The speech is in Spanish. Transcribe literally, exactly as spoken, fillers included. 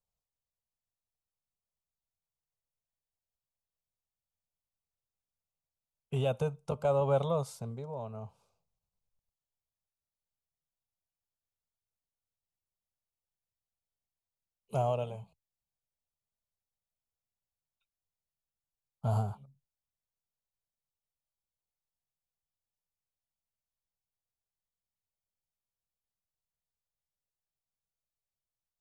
¿Y ya te ha tocado verlos en vivo o no? Ah, órale. Ajá.